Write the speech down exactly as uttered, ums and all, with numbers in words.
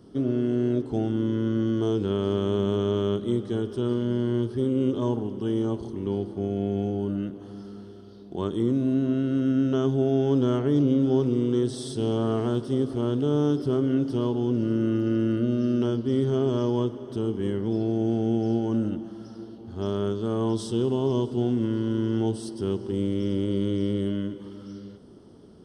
منكم ملائكة في الأرض يخلفون وإنه لعلم للساعة فلا تمترن بها واتبعون هذا صراط مستقيم